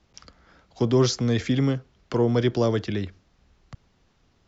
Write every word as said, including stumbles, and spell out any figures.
художественные фильмы про мореплавателей